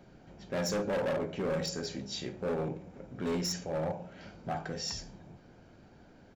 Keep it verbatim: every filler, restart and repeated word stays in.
Spencer bought barbecue oysters with chipotle glaze for Marcus.